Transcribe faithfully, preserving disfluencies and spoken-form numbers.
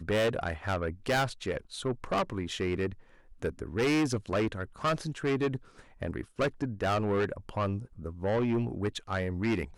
bed I have a gas jet so properly shaded that the rays of light are concentrated and reflected downward upon the volume which I am reading.